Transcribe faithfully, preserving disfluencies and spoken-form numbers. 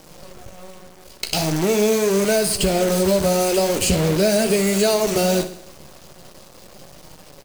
امون از کرب و بلا شده قیامت